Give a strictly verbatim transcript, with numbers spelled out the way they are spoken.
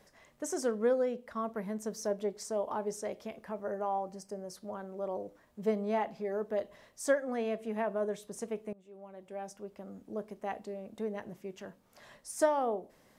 This is a really comprehensive subject, so obviously I can't cover it all just in this one little vignette here, but certainly if you have other specific things you want addressed, we can look at that, doing, doing that in the future. So